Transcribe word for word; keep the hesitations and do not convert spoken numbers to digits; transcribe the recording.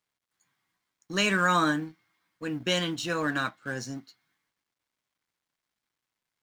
Later on, when Ben and Joe are not present.